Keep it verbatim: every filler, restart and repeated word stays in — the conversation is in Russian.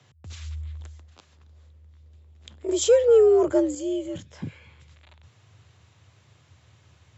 вечерний ургант зиверт